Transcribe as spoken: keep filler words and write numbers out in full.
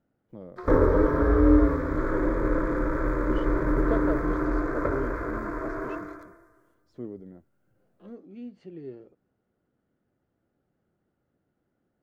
Вот так относитесь к такой поспешности с выводами? Ну, видите ли,